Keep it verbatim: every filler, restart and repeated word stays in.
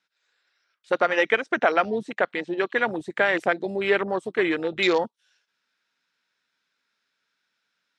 O sea, también hay que respetar la música. Pienso yo que la música es algo muy hermoso que Dios nos dio.